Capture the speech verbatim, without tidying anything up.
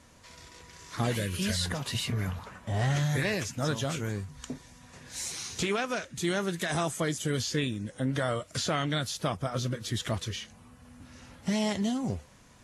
Hi, David. He is Scottish in real life. Yeah, it is, not a joke. True. Do you ever do you ever get halfway through a scene and go, sorry, I'm going to have to stop, that was a bit too Scottish? Uh, no.